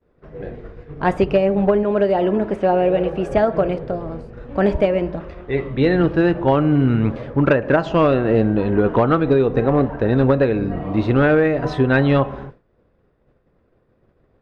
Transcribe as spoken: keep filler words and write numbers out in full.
Así que es un buen número de alumnos que se va a ver beneficiado con estos, con este evento. Eh, ¿Vienen ustedes con un retraso en, en, en lo económico? Digo, tengamos teniendo en cuenta que el diecinueve hace un año